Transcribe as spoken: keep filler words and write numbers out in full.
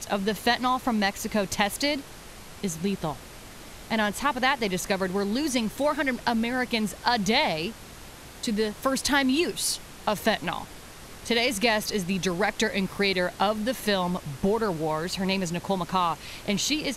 of the fentanyl from Mexico tested is lethal. And on top of that, they discovered we're losing four hundred Americans a day to the first-time use of fentanyl. Today's guest is the director and creator of the film Border Wars. Her name is Nicole McCaw, and she is